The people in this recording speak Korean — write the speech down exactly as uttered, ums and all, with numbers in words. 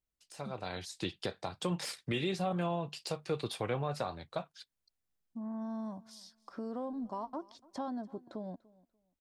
기차가 나을 수도 있겠다. 좀 미리 사면 기차표도 저렴하지 않을까? 아, 그런가? 기차는 보통